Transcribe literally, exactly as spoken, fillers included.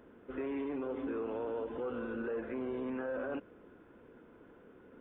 صراط الذين